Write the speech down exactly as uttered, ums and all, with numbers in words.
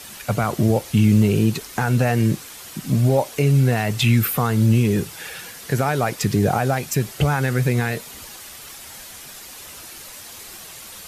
about what you need, and then what in there do you find new? Because I like to do that. I like to plan everything I